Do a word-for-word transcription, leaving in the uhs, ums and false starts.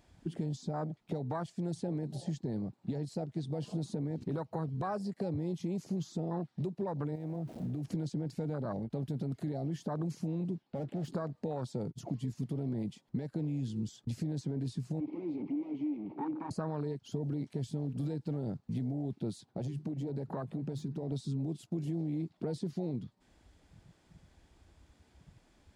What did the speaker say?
Por isso que a gente sabe que é o baixo financiamento do sistema. E a gente sabe que esse baixo financiamento ele ocorre basicamente em função do problema do financiamento federal. Estamos tentando criar no Estado um fundo para que o Estado possa discutir futuramente mecanismos de financiamento desse fundo. Por exemplo, imagine, quando passar uma lei sobre questão do Detran, de multas, a gente podia adequar que um percentual dessas multas podiam ir para esse fundo.